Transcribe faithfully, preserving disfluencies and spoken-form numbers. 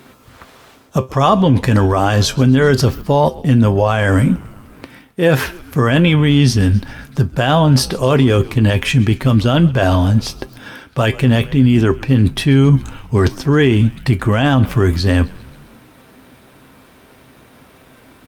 A problem can arise when there is a fault in the wiring. If, for any reason, the balanced audio connection becomes unbalanced by connecting either pin two or three to ground, for example,